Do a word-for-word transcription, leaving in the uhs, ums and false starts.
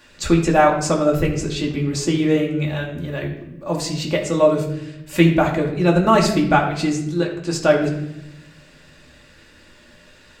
tweeted out some of the things that she'd been receiving, and you know, obviously she gets a lot of feedback of, you know, the nice feedback, which is, look, just don't